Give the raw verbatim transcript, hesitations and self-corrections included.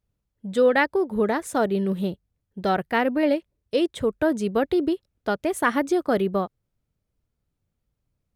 ଯୋଡ଼ାକୁ ଘୋଡ଼ା ସରି ନୁହେଁ, ଦରକାର୍ ବେଳେ ଏଇ ଛୋଟ ଜୀବଟି ବି ତତେ ସାହାଯ୍ୟ କରିବ ।